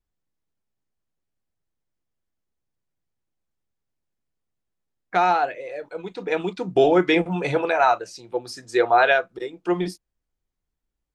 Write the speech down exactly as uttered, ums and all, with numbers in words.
Cara, é, é muito, é muito boa e bem remunerada, assim, vamos se dizer, é uma área bem promissora.